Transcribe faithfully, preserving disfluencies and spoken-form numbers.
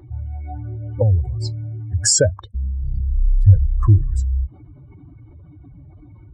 All of us, except Ted Cruz.